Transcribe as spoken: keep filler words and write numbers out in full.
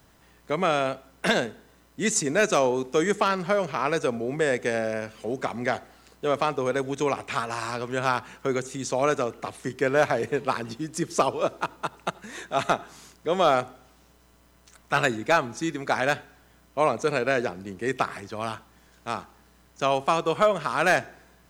咁啊，以前咧就對於返鄉下咧就冇咩嘅好感嘅，因為返到去咧污糟邋遢啊咁樣嚇，去個廁所咧就特別嘅咧係難以接受啊。啊，咁啊，但係而家唔知點解咧，可能真係咧人年紀大咗啦，啊，就返到鄉下咧，